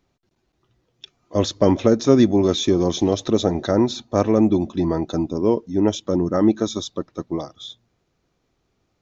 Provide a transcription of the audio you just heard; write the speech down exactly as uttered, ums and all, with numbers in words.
Els pamflets de divulgació dels nostres encants parlen d'un clima encantador i unes panoràmiques espectaculars.